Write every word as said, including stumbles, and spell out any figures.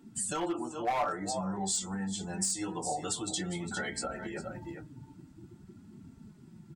filled it with water using a little syringe, and then sealed the hole. This was Jimmy and Craig's idea.